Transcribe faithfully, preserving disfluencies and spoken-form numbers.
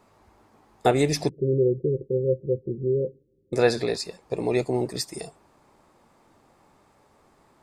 Havia viscut com un heretge després de la seva fugida de l'església, però moria com un cristià.